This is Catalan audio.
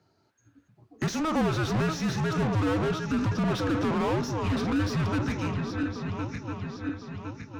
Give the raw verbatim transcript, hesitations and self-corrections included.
És una de les esglésies més valorades de totes les catedrals i esglésies de Pequín.